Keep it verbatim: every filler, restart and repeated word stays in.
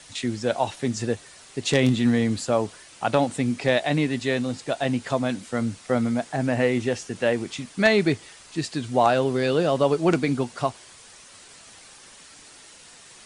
she was uh, off into the, the changing room. So I don't think uh, any of the journalists got any comment from, from Emma Hayes yesterday, which is maybe just as wild, really, although it would have been good cop.